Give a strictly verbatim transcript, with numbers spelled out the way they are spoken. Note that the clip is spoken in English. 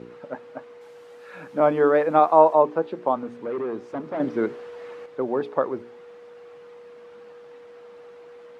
No, and you're right, and I'll, I'll touch upon this later. Is sometimes the, the worst part was